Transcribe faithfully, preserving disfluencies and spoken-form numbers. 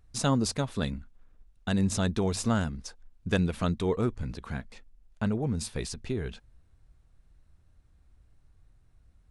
Sound the scuffling. An inside door slammed. Then the front door opened a crack, and a woman's face appeared.